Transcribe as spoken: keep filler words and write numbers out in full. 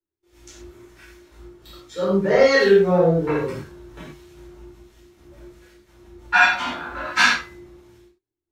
Something bad is wrong with him.